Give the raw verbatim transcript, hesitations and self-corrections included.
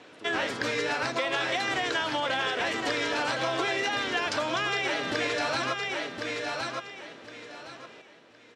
Ay, cuídala, que la quiere enamorar. Ay, cuídala, cuídala, comadre. Ay, cuídala, ay, cuídala.